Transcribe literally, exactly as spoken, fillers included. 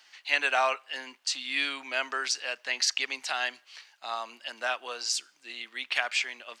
handed out and to you members at Thanksgiving time, um, and that was the recapturing of